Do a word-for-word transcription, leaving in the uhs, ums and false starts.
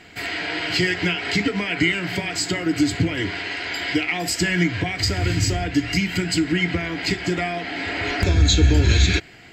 Now, keep in mind, De'Aaron Fox started this play. The outstanding box out inside, the defensive rebound, kicked it out. On Sabonis.